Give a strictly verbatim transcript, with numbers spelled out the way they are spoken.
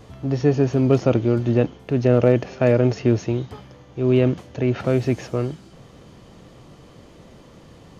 This is a simple circuit to, gen to generate sirens using U M three five six one.